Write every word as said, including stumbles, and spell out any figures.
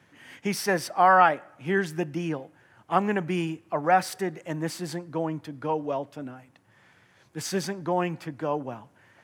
He says, all right, here's the deal. I'm going to be arrested, and this isn't going to go well tonight. This isn't going to go well.